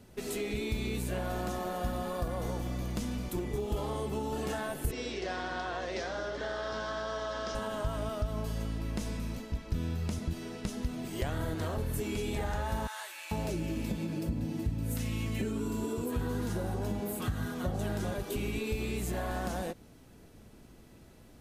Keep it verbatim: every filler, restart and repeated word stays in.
Tunggu ambulans yana yana tia Kiza